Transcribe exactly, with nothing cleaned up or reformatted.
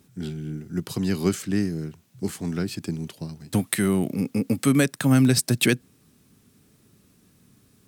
le, le premier reflet euh, au fond de l'œil, c'était nous trois. Oui. Donc euh, on, on peut mettre quand même la statuette